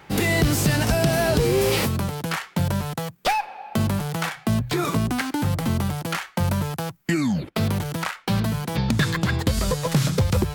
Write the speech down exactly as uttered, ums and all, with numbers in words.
Vincent Early. You.